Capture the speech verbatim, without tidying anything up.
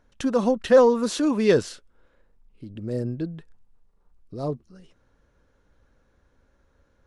To the Hotel Vesuvius," he demanded, loudly.